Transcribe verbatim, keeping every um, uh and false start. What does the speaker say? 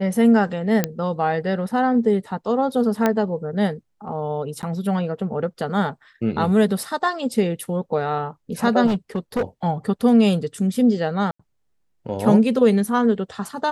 내 생각에는 너 말대로 사람들이 다 떨어져서 살다 보면은 어, 이 장소 정하기가 좀 어렵잖아. 응, 응. 아무래도 사당이 제일 좋을 거야. 이 사당, 사당이 교통, 어, 어, 교통의 이제 중심지잖아. 어? 경기도에 있는 사람들도 다 사당을